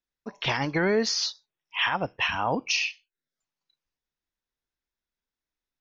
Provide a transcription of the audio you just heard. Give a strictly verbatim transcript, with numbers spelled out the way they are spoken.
What kangaroos have a pouch?